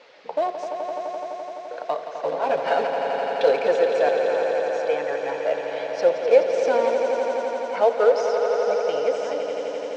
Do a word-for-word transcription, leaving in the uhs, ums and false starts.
Quilts, a, a lot of them, actually, because it's a standard method. So get some helpers like these.